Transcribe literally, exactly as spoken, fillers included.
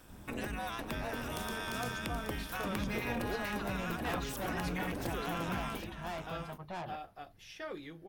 Uh, uh, show you